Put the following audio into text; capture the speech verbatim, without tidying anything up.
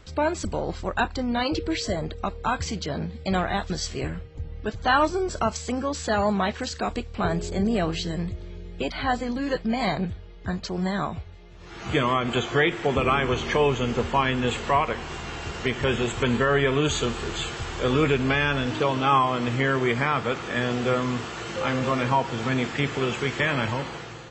responsible for up to ninety percent of oxygen in our atmosphere. With thousands of single-cell microscopic plants in the ocean, it has eluded man until now. You know, I'm just grateful that I was chosen to find this product because it's been very elusive. It's eluded man until now, and here we have it, and um, I'm going to help as many people as we can, I hope.